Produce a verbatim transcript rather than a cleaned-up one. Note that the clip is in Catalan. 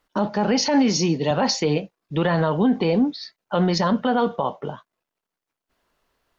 El carrer Sant Isidre va ser, durant algun temps, el més ample del poble.